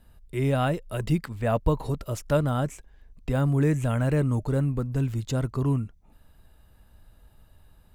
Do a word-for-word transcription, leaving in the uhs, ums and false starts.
ए I अधिक व्यापक होत असतानाच त्यामुळे जाणाऱ्या नोकऱ्यांबद्दल विचार करून